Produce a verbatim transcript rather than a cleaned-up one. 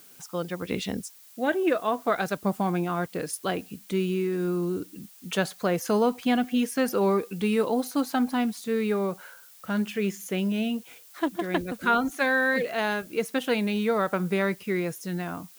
classical interpretations. What do you offer as a performing artist? Like, do you just play solo piano pieces, or do you also sometimes do your country singing during the concert? Uh, especially in Europe, I'm very curious to know.